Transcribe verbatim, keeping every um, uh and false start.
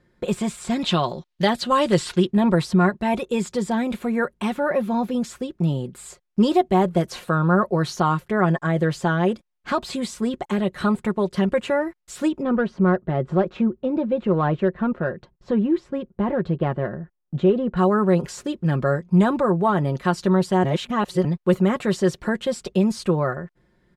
is essential. That's why the Sleep Number Smart Bed is designed for your ever-evolving sleep needs. Need a bed that's firmer or softer on either side? Helps you sleep at a comfortable temperature? Sleep Number Smart Beds let you individualize your comfort, so you sleep better together. J D Power ranks Sleep Number number one in customer satisfaction with mattresses purchased in-store.